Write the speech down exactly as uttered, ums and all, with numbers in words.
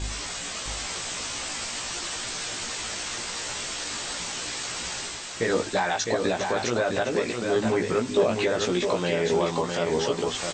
Pero a las cuatro de la tarde no es muy pronto. ¿A qué hora soléis comer o almorzar vosotros?